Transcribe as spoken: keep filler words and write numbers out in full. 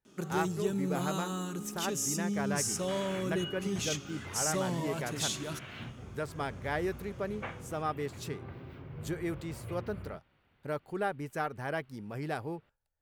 आफ्नो विवाहमा सात दिनका लागि नक्कली जन्ती भाडामा लिएका छन्, जसमा गायत्री पनि समावेश छे, जो एउटी स्वतन्त्र र खुला विचारधाराकी महिला हो